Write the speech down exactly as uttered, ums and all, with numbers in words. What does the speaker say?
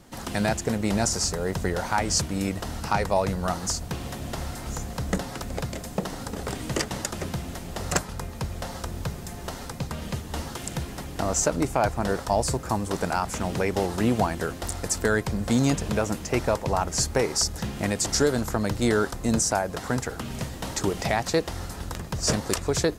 and that's going to be necessary for your high-speed, high-volume runs. Now the seventy-five hundred also comes with an optional label rewinder. It's very convenient and doesn't take up a lot of space, and it's driven from a gear inside the printer. To attach it, simply push it